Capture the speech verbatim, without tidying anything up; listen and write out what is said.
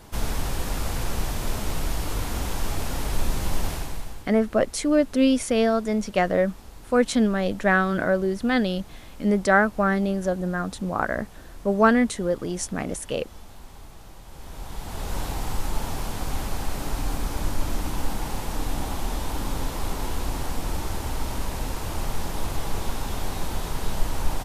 And if but two or three sailed in together, fortune might drown or lose many in the dark windings of the mountain water, but one or two at least might escape.